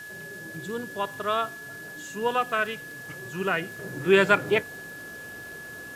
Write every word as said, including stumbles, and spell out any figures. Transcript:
जुन पत्र सोह्र तारिक जुलाई दुई हजार एक